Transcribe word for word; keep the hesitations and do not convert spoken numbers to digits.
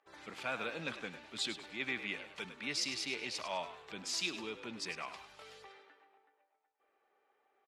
Vir verdere inligting besoek w w w punt b c c s a punt co punt za.